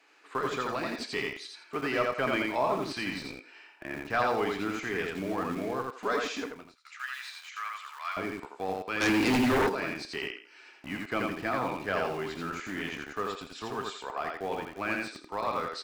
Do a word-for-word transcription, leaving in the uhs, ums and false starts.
Fresher landscapes for the upcoming autumn season. And Callaway's Nursery has more and more fresh shipments of trees and shrubs arriving for fall planting in your landscape. You've come to count on Callaway's Nursery as your trusted source for high-quality plants and products